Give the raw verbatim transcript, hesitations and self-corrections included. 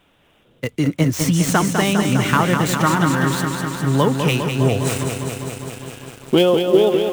and, and see something? And how did astronomers locate Wolf? Well, well